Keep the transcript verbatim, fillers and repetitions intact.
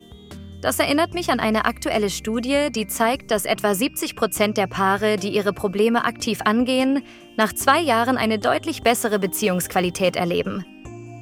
Das erinnert mich an eine aktuelle Studie, die zeigt, dass etwa siebzig Prozent der Paare, die ihre Probleme aktiv angehen, nach zwei Jahren eine deutlich bessere Beziehungsqualität erleben.